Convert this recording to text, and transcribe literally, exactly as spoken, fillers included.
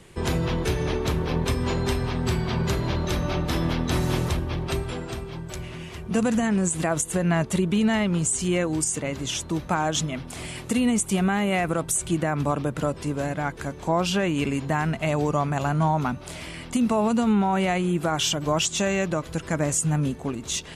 Dobar dan, zdravstvena tribina emisije u središtu pažnje. trinaesti maj je Evropski dan borbe protiv raka kože ili dan euromelanoma. Tim povodom moja i vaša gošća je doktorka Vesna Mikulić,